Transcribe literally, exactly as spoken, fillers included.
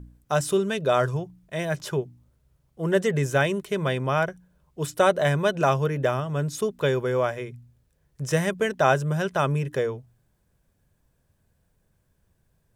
असुलु में ॻाढ़ो ऐं अछो, उन जे डिज़ाइन खे मइमार उस्ताद अहमद लाहोरी ॾांहुं मंसूब कयो वियो आहे, जंहिं पिणु ताजमहल तामीर कयो।